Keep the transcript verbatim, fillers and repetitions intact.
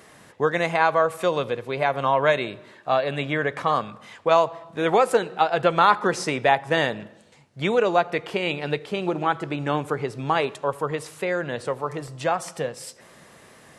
We're going to have our fill of it, if we haven't already, uh, in the year to come. Well, there wasn't a, a democracy back then. You would elect a king, and the king would want to be known for his might, or for his fairness, or for his justice.